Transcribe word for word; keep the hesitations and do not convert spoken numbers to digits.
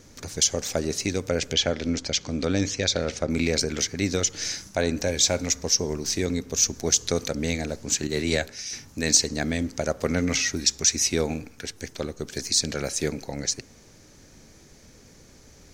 profesor fallecido, para expresarle nuestras condolencias a las familias de los heridos, para interesarnos por su evolución y, por supuesto, también a la Consellería de Enseñamento para ponernos a su disposición respecto a lo que precise en relación con este.